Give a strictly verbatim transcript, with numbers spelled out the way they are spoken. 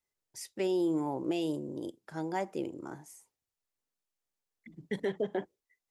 スペインをメインに考えてみます。